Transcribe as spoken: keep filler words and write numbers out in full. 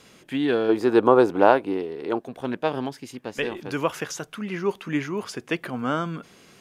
Puis euh, il faisait des mauvaises blagues et, et on comprenait pas vraiment ce qui s'y passait. Mais en fait. Devoir faire ça tous les jours, tous les jours, c'était quand même